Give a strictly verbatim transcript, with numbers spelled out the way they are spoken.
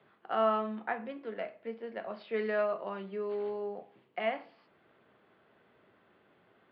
um I've been to like places like Australia or U_S